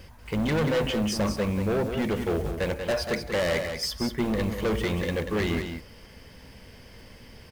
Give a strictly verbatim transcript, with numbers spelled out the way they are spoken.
Can you imagine something more beautiful than a plastic bag swooping and floating in a breeze?